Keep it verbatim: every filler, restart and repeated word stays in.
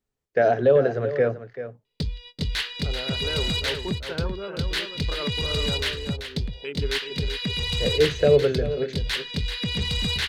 انت اهلاوي ولا زملكاوي؟ انا اهلاوي او كنت اهلاوي ده بس بقيت بتفرج على كوره أوي يعني يعني بعيد لبعيد كده. ايه السبب اللي مخليك؟